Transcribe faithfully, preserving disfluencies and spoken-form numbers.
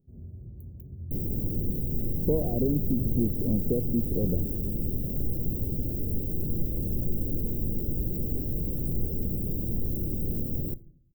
Paul arranged six books on top each other.